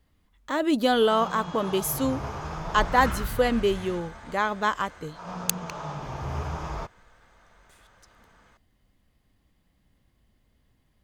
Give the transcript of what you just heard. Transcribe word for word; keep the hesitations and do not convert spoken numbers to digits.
Abidjan law akpon besu ata difouet mbeyo garba ate.